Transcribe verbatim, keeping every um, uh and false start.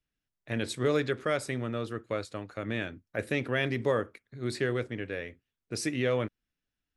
And it's really depressing when those requests don't come in. I think Randy Burke, who's here with me today, the C E O and